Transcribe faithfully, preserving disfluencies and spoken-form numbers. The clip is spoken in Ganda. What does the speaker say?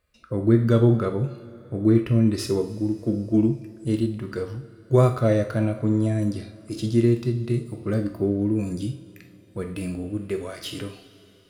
ogw'eggabogabo ogwetondese waggulu ku ggulu eriddugavu gwakaayakana ku nnyanja ekigireetedde okulabika obulungi wadde ng'obudde bwa kiro.